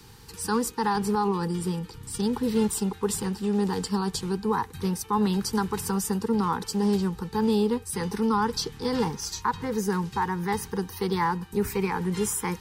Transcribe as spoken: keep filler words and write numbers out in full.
São esperados valores entre cinco e vinte e cinco por cento de umidade relativa do ar, principalmente na porção centro-norte da região pantaneira, centro-norte e leste. A previsão para a véspera do feriado e o feriado de sete